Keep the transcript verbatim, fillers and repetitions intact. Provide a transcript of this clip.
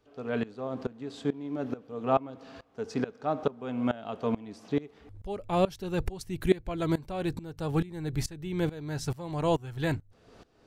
realizohen të gjithë synimet dhe programet të cilet kanë të bëjnë me ato ministri. Por a është edhe posti i kryeparlamentarit në tavolinën e bisedimeve mes V M R dhe Vlen?